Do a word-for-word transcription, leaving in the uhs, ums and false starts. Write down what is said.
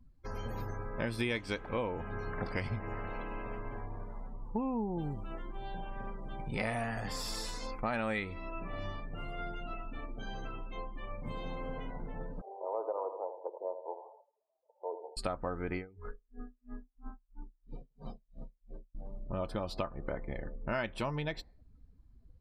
There's the exit. Oh, okay. Woo! Yes! Finally! Stop our video. Well, it's gonna start me back here. Alright, join me next